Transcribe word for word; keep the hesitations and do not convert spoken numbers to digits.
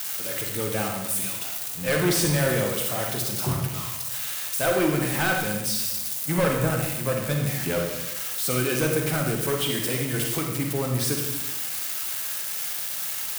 that could go down in the field. Every scenario is practiced and talked about. So that way when it happens, you've already done it. You've already been there. Yep. So is that the kind of the approach that you're taking? You're just putting people in these situations?